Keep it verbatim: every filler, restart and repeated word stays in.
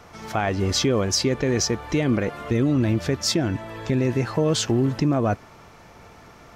Falleció el siete de septiembre de una infección que le dejó su última batalla.